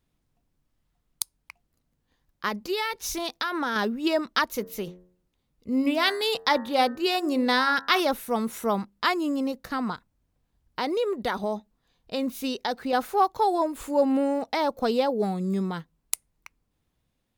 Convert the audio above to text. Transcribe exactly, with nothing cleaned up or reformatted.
Adeɛ akye ama wiem atete. Nnua ne aduradeɛ nyinaa ayɛ frɔmfrɔm anyinyin kama. Anim da hɔ, enti akuafoɔ kɔ wɔn mfuo mu rekɔyɛ wɔn nnwuma.